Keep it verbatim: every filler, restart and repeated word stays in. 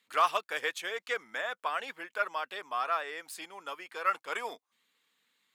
ગ્રાહક કહે છે કે મેં પાણી ફિલ્ટર માટે મારા એ એમ સીનું નવીકરણ કર્યું,